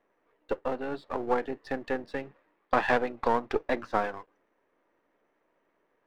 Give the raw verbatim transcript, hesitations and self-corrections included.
The others avoided sentencing by having gone to exile.